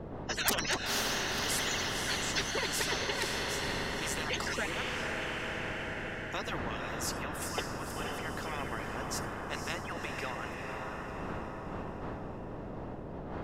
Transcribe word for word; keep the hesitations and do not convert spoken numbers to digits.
Is that clear? Otherwise, you'll flirt with one of your comrades, and then you'll be gone.